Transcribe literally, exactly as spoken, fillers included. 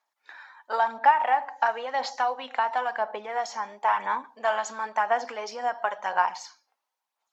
L'encàrrec havia d'estar ubicat a la capella de Santa Anna de l'esmentada església de Pertegàs.